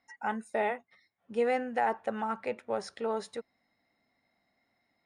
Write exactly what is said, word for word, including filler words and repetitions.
unfair, given that the market was closed to